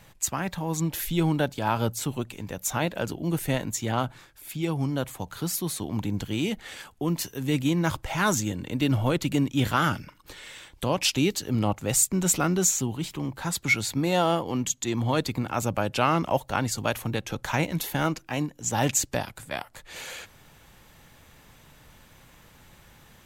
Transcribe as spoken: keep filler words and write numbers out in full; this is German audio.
zweitausendvierhundert Jahre zurück in der Zeit, also ungefähr ins Jahr vierhundert vor Christus, so um den Dreh. Und wir gehen nach Persien, in den heutigen Iran. Dort steht im Nordwesten des Landes, so Richtung Kaspisches Meer und dem heutigen Aserbaidschan, auch gar nicht so weit von der Türkei entfernt, ein Salzbergwerk.